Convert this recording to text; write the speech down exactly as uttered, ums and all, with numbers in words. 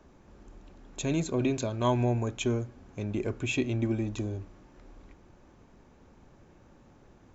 Chinese audiences are now more mature and they appreciate individualism